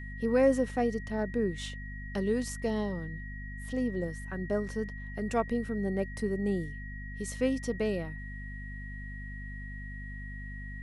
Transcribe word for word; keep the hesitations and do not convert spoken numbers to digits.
He wears a faded tarbouche, a loose gown, sleeveless, unbelted, and dropping from the neck to the knee. His feet are bare.